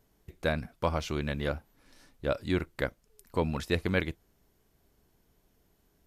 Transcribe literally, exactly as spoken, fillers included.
erittäin pahasuinen ja, ja jyrkkä kommunisti, ehkä merkittävä